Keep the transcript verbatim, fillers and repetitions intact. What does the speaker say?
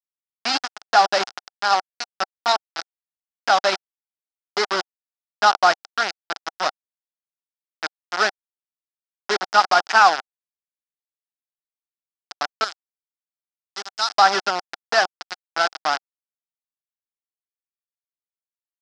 salvation power, salvation, it was not by strength, but by what? It was not by power. It was not by his own death.